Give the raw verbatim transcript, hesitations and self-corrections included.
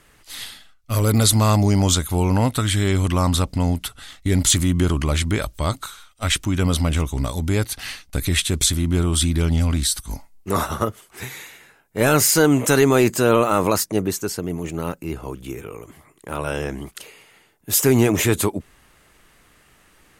Ale dnes má můj mozek volno, takže jej hodlám zapnout jen při výběru dlažby a pak, až půjdeme s manželkou na oběd, tak ještě při výběru z jídelního lístku. No, já jsem tady majitel a vlastně byste se mi možná i hodil, ale stejně už je to u...